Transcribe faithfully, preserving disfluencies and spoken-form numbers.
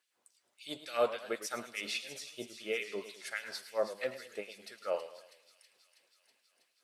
He thought that with some patience he'd be able to transform everything into gold.